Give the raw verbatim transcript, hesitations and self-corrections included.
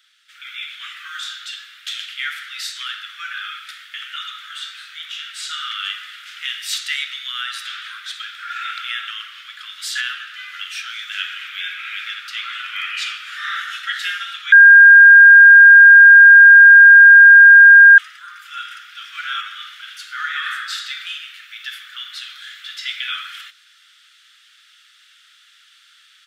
You need one person to, to carefully slide the hood out, and another person to reach inside and stabilize the works by putting a hand on what we call the saddle board. I'll show you that when we, when we get it taken apart. So we'll pretend that the way work the, the hood out a little bit. It's very often sticky. It can be difficult to, to take out.